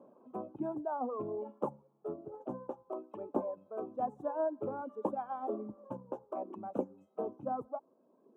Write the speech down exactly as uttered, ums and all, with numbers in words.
You know, whenever the sun comes a shining and my sisters are